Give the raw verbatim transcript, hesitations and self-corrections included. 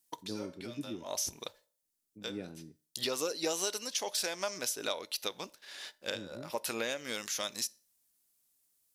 Çok güzel bir gönderme biliyor. Aslında. Evet. Yani. Yaza, yazarını çok sevmem mesela o kitabın. Ee, hatırlayamıyorum şu an.